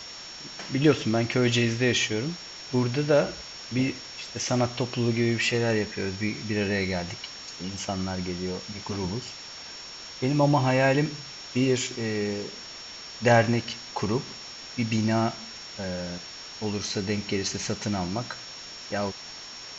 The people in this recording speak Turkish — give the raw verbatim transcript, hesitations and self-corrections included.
biliyorsun ben Köyceğiz'de yaşıyorum. Burada da bir işte sanat topluluğu gibi bir şeyler yapıyoruz. Bir, bir araya geldik. İşte insanlar geliyor, bir grubuz. Benim ama hayalim bir e, dernek kurup bir bina e, olursa denk gelirse satın almak. Ya